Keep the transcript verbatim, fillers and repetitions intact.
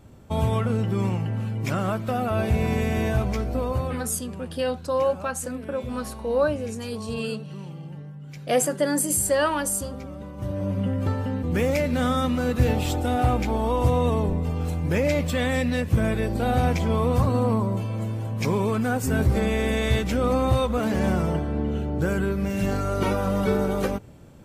Assim, porque eu tô passando por algumas coisas, né, de essa transição, assim.